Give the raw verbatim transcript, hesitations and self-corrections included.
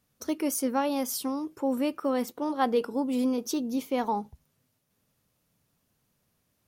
montré que ces variations pouvaient correspondre à des groupes génétiques différents.